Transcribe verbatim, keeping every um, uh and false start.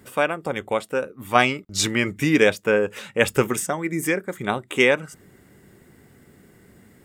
Feira, António Costa vem desmentir esta, esta versão e dizer que, afinal, quer